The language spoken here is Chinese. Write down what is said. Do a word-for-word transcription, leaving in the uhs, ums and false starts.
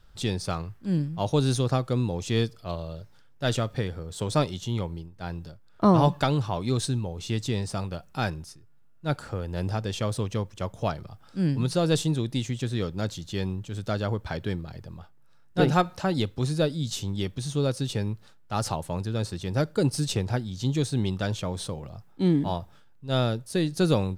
建商，嗯，啊，或者是说他跟某些呃代销配合，手上已经有名单的，哦、然后刚好又是某些建商的案子，那可能他的销售就比较快嘛。嗯，我们知道在新竹地区就是有那几间，就是大家会排队买的嘛。那他他也不是在疫情，也不是说在之前打炒房这段时间，他更之前他已经就是名单销售了。嗯，哦，那这这种